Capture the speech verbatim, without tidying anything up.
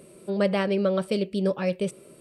madaming mga Filipino artists